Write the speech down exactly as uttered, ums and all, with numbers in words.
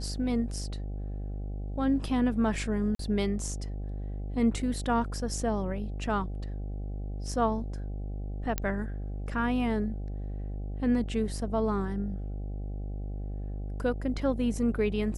carrots, minced, one can of mushrooms, minced, and two stalks of celery, chopped, salt, pepper, cayenne, and the juice of a lime. Cook until these ingredients